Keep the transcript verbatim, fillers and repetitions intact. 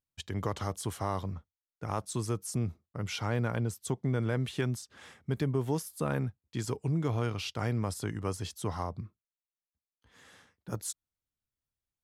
durch den Gotthard zu fahren, da zu sitzen, beim Scheine eines zuckenden Lämpchens, mit dem Bewusstsein, diese ungeheure Steinmasse über sich zu haben. Dazu